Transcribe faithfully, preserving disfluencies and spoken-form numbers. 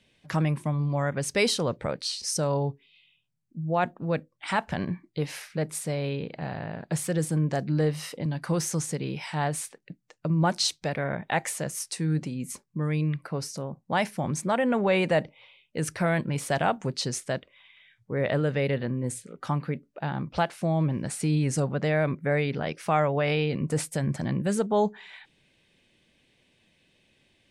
coming from more of a spatial approach. So what would happen if, let's say, uh, a citizen that lives in a coastal city has a much better access to these marine coastal life forms, not in a way that is currently set up, which is that we're elevated in this concrete um, platform and the sea is over there, very like far away and distant and invisible.